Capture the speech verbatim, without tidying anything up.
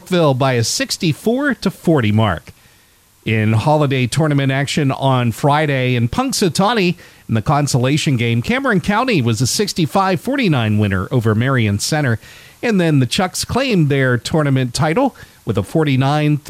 Phil by a sixty-four to forty mark. In holiday tournament action on Friday in Punxsutawney, in the consolation game, Cameron County was a sixty-five forty-nine winner over Marion Center. And then the Chucks claimed their tournament title with a forty-nine